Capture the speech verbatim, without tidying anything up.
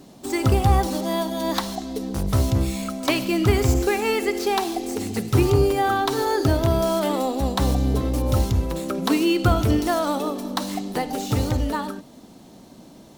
Together, taking this crazy chance to be all alone. We both know that we should not.